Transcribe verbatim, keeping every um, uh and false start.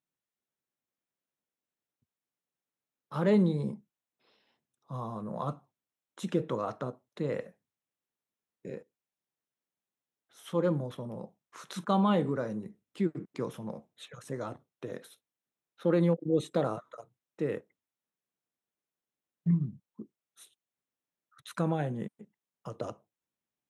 あれに、あの、あチケットが当たって、で、それもそのふつかまえぐらいに急遽その知らせがあって、それに応募したら当たって、うん、ふつかまえに当たっ